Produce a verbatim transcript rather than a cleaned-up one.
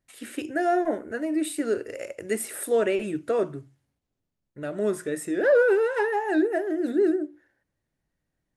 Que fi... Não, não é nem do estilo. É desse floreio todo na música. Esse.